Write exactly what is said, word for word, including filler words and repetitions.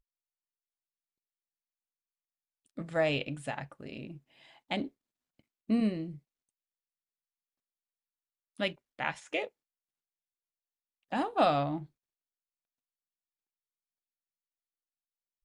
Right, exactly. And mm, like basket? Oh,